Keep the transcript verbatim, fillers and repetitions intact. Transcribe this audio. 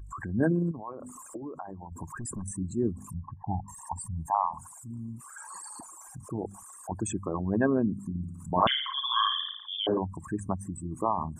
부르는 All, All I Want for Christmas is You 듣고 왔습니다. 음, 또 어떠실까요? 왜냐면 음, 뭐라 All I Want for Christmas is You가